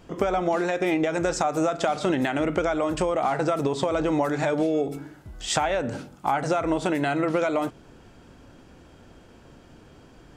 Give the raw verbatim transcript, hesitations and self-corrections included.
रुपये वाला मॉडल है कि इंडिया के अंदर सात हज़ार चार सौ निन्यानवे रुपये का लॉन्च हो, और आठ हज़ार दो सौ वाला जो मॉडल है वो शायद आठ हज़ार नौ सौ निन्यानवे रुपये का लॉन्च